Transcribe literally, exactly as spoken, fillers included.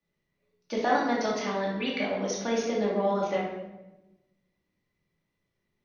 Developmental talent Rico was placed in the role of their